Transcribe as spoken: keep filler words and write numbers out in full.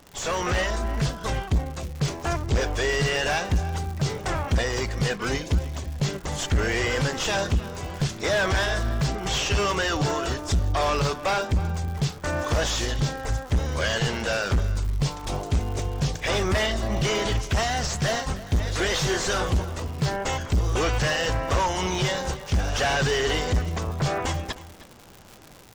So men whip it out, make me bleed, scream and shout. Yeah man, show me what it's all about. Question when in doubt. Hey man, get it past that pressure zone. Work that bone, yeah, drive it in.